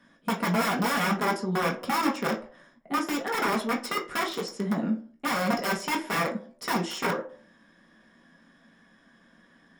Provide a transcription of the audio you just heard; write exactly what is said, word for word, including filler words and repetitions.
He could not now go to Lord Cantrip, as the others were too precious to him, and, as he felt, too short.